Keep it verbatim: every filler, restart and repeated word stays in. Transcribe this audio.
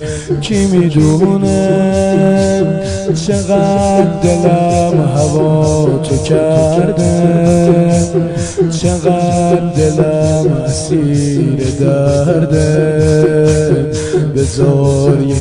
کی میدونه چقدر دلم هوا تو کرده، چقدر دلم اسیر درده. بذار